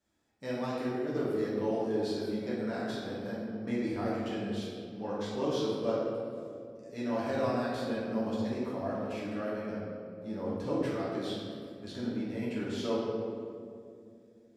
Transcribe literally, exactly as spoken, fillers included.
And like every other vehicle is if you get in an accident, and maybe hydrogen is more explosive, but you know, a head-on accident in almost any car, unless you're driving a, you know, a tow truck, is is going to be dangerous. So